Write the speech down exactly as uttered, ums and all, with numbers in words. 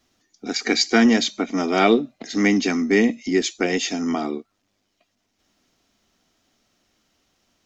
Les castanyes per Nadal es mengen bé i es paeixen mal.